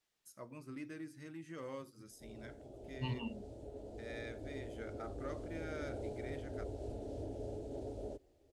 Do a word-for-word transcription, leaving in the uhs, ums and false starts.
alguns líderes religiosos, assim, né? Porque, Uhum. é, veja, a própria Igreja